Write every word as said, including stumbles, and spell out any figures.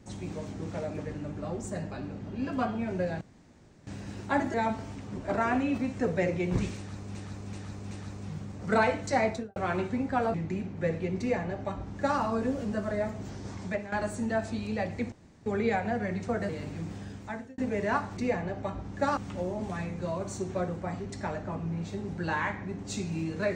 Peacock blue കളറിൽ വരുന്ന blouse and പല്ലു. നല്ല ഭംഗിയുണ്ട്. അടുത്ത റാണി വിത്ത് ബെർഗൻഡി, ബ്രൈറ്റ് ആയിട്ടുള്ള റാണി പിങ്ക് കളർ ഡീപ്പ് ബെർഗൻഡി ആണ്. പക്ക ആ ഒരു എന്താ പറയാ ബനാറസിന്റെ ഫീൽ അടിപൊളിയാണ്. റെഡി ഫോർ ഡേ ആയിരിക്കും. അടുത്തത് വരാണ് പക്ക. Oh my God, super duper hit colour combination, black with chilli red.